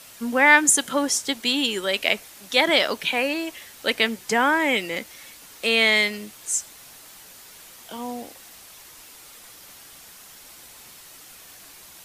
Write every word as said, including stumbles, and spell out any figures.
where I'm supposed to be. Like, I get it, okay? Like, I'm done. And, oh...